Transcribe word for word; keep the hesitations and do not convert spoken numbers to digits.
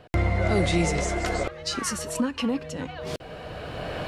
Oh, Jesus. Jesus, it's not connecting.